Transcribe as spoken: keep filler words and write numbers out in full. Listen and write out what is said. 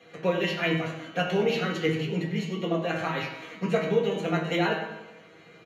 Voll recht einfach, platonisch handschriftlich und Blitzblut nochmal archaisch. Unser Knoten, unsere Material